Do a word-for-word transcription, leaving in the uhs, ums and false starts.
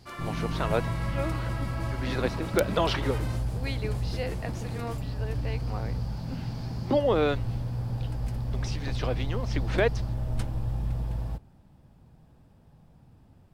Bonjour, c'est un mode. Bonjour. Il est obligé de rester quoi? Non, je rigole. Oui, il est obligé, absolument obligé de rester avec moi, oui. Bon, euh... donc si vous êtes sur Avignon, c'est où vous faites?